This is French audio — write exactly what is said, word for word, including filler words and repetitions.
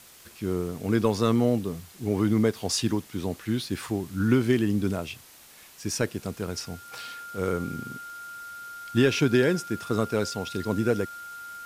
On est dans un monde où on veut nous mettre en silo de plus en plus. Il faut lever les lignes de nage. C'est ça qui est intéressant. Euh, l'I H E D N, c'était très intéressant. J'étais le candidat de la